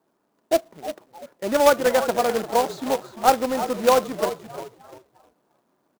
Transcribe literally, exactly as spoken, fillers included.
E andiamo avanti ragazzi a parlare del prossimo argomento di oggi. Per...